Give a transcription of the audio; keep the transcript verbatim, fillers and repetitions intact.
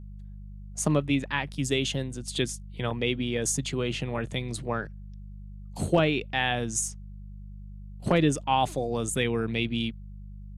some of these accusations, it's just, you know, maybe a situation where things weren't quite as quite as awful as they were maybe